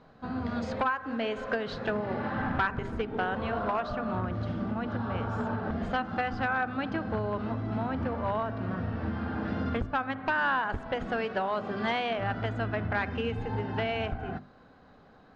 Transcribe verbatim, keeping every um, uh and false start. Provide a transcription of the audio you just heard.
Uns quatro meses que eu estou participando e eu gosto muito, muito mesmo. Essa festa é muito boa, muito ótima, principalmente para as pessoas idosas, né? A pessoa vem para aqui, se diverte.